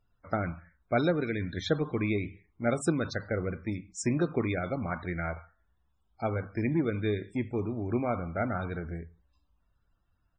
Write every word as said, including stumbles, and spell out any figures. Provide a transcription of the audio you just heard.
தான் பல்லவர்களின் ரிஷப கொடியை நரசிம்ம சக்கரவர்த்தி சிங்க கொடியாக மாற்றினார். அவர் திரும்பி வந்து இப்போது ஒரு மாதம்தான் ஆகிறது.